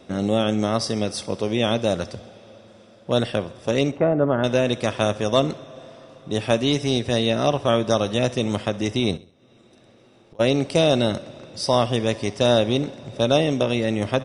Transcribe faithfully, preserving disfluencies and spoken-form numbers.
أنواع المعاصي ما تسقط به عدالته والحفظ، فإن كان مع ذلك حافظا لحديثه فهي أرفع درجات المحدثين. وإن كان صاحب كتاب فلا ينبغي أن يحدث